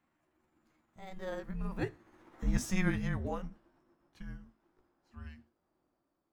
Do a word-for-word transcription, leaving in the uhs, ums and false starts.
and uh, remove it. And you see right here, one, two, three,